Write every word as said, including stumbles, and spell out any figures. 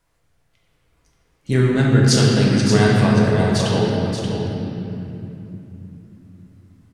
He remembered something his grandfather once told him.